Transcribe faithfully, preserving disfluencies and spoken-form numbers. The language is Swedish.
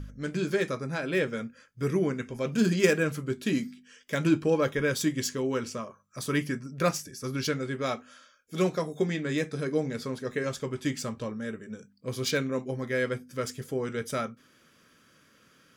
Men du vet att den här eleven, beroende på vad du ger den för betyg, kan du påverka deras psykiska ohälsa. Alltså riktigt drastiskt. Alltså du känner typ där, för de kanske kommer in med jättehög ångest, så de ska, okej okay, jag ska ha betygssamtal med Edvin nu. Och så känner de, oh my god, jag vet inte vad jag ska få, du vet så här.